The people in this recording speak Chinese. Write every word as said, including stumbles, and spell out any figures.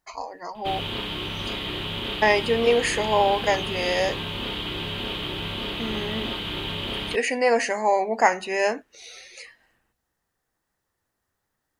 考，然后，哎，就那个时候我感觉，嗯，就是那个时候我感觉，